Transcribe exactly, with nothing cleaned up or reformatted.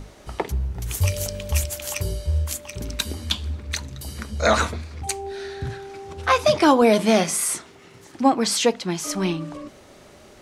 Ugh. I think I'll wear this. Won't restrict my swing.